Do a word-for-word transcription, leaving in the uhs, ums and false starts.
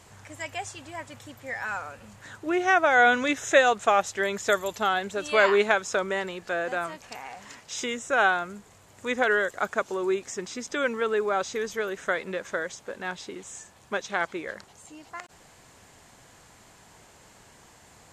Because I guess you do have to keep your own. We have our own. We've failed fostering several times. That's yeah. why we have so many. But That's um, okay. She's, um, we've had her a couple of weeks, and she's doing really well. She was really frightened at first, but now she's much happier. See if I